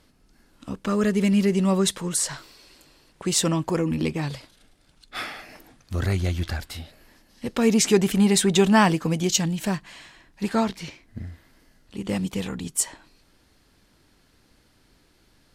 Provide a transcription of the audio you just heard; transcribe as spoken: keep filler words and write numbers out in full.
Ho paura di venire di nuovo espulsa. Qui sono ancora un illegale. Vorrei aiutarti. E poi rischio di finire sui giornali come dieci anni fa. Ricordi? Mm. L'idea mi terrorizza.